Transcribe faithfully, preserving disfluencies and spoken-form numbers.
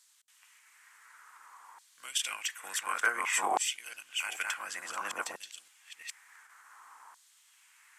Most articles were very short, and advertising was limited.